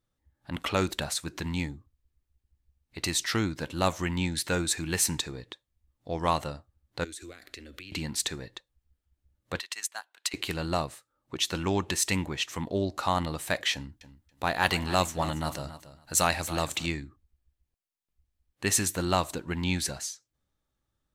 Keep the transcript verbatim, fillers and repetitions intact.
and clothed us with the new. It is true that love renews those who listen to it, or rather, those who act in obedience to it. But it is that particular love which the Lord distinguished from all carnal affection by adding love one another as I have loved you. This is the love that renews us.